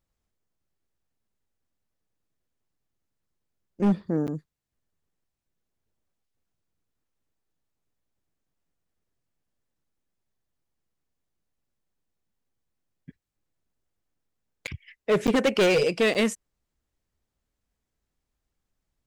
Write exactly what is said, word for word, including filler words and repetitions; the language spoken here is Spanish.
Ujú. Eh, fíjate que, que es